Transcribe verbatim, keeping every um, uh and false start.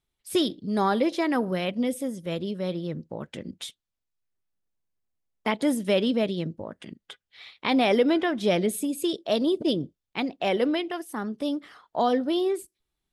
See, knowledge and awareness is very, very important. That is very, very important. An element of jealousy, see anything, an element of something always